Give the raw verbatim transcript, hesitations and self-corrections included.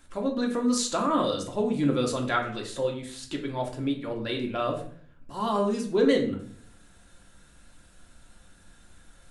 Probably from the stars. The whole universe undoubtedly saw you skipping off to meet your lady love. All these women.